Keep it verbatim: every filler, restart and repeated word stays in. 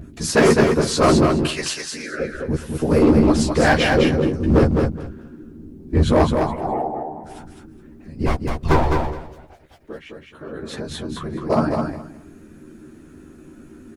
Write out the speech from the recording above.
Say that the sun kisses you with flaming mustache is off, and yet your Paul Curtis has some pretty line.